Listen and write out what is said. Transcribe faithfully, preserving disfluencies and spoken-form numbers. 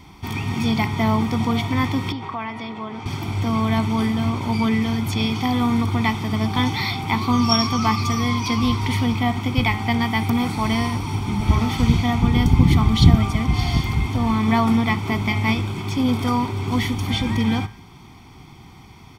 যে ডাক্তারবাবু তো বসবে না, তো কী করা যায় বলো। তো ওরা বললো ও বললো যে তাহলে অন্য কোনো ডাক্তার দেবে, কারণ এখন বলো তো বাচ্চাদের যদি একটু শরীর খারাপ থেকে ডাক্তার না দেখানো হয় পরে বড়ো শরীর খারাপ হলে খুব সমস্যা হয়ে যাবে। তো আমরা অন্য ডাক্তার দেখাই, তিনি তো ওষুধ ফষুধ দিল।